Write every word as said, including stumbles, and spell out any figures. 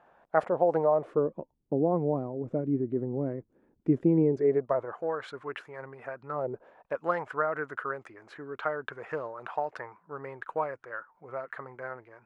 After holding on for a long while without either giving way, the Athenians, aided by their horse, of which the enemy had none, at length routed the Corinthians, who retired to the hill, and halting, remained quiet there, without coming down again.